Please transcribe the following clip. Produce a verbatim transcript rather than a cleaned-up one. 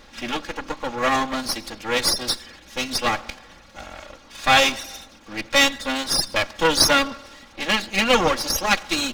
If you look at the book of Romans, it addresses things like uh, faith, repentance, baptism. In, in other words, it's like the